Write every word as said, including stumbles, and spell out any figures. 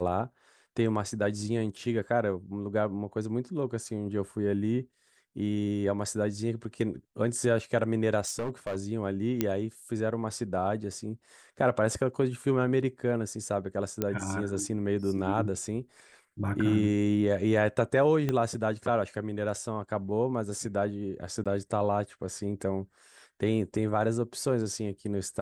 lá. Tem uma cidadezinha antiga, cara, um lugar, uma coisa muito louca, assim, um dia eu fui ali e é uma cidadezinha, porque antes eu acho que era mineração que faziam ali, e aí fizeram uma cidade, assim, cara, parece aquela coisa de filme americano, assim, sabe, aquelas cidadezinhas, Cara, assim, no meio do nada, sim, assim, bacana. e, e aí tá até hoje lá a cidade, claro, acho que a mineração acabou, mas a cidade, a cidade tá lá, tipo assim, então tem, tem várias opções, assim, aqui no estado.